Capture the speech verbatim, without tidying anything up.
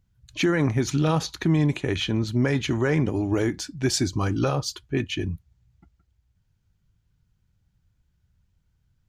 During his last communications, Major Raynal wrote, "This is my last pigeon."